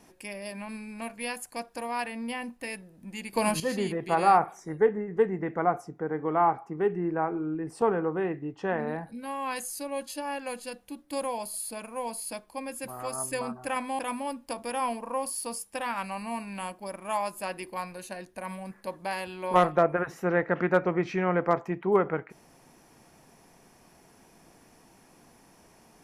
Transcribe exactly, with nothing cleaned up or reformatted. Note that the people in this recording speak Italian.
che non, non riesco a trovare niente di Vedi dei riconoscibile. palazzi, vedi, vedi dei palazzi per regolarti, vedi la- il sole lo vedi, N- c'è? No, è solo cielo, c'è tutto rosso, è rosso, è come se fosse un Mamma. tramo- tramonto, però un rosso strano, non quel rosa di quando c'è il tramonto bello. Guarda, deve essere capitato vicino alle parti tue perché